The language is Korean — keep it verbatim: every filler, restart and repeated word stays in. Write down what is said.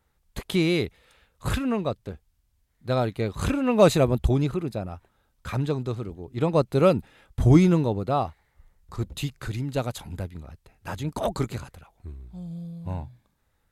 특히 흐르는 것들, 내가 이렇게 흐르는 것이라면 돈이 흐르잖아. 감정도 흐르고 이런 것들은 보이는 것보다 그 뒷 그림자가 정답인 것 같아. 나중에 꼭 그렇게 가더라고. 음. 어.